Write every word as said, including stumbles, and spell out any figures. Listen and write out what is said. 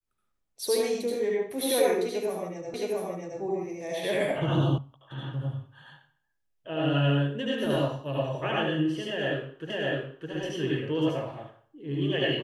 所以就是不需要有这个方面的这个方面的顾虑，应该是。呃，那边的呃华人现在不太不太清楚有多少哈，呃应该也